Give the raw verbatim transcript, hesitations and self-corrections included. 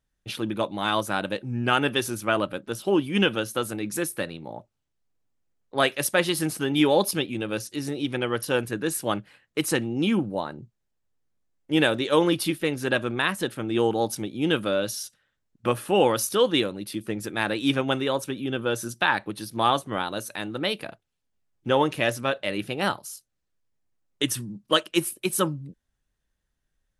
Eventually we got Miles out of it. None of this is relevant. This whole universe doesn't exist anymore. Like, especially since the new Ultimate Universe isn't even a return to this one. It's a new one. You know, the only two things that ever mattered from the old Ultimate Universe before are still the only two things that matter, even when the Ultimate Universe is back, which is Miles Morales and the Maker. No one cares about anything else. It's like, it's, it's a